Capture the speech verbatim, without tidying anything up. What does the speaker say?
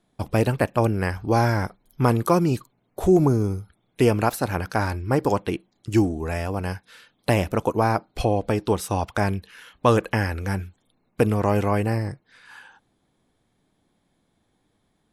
ออกไปตั้งแต่ต้นนะว่ามันก็มีคู่มือเตรียมรับสถานการณ์ไม่ปกติอยู่แล้วนะแต่ปรากฏว่าพอไปตรวจสอบกันเปิดอ่านกันเป็นร้อยๆหน้า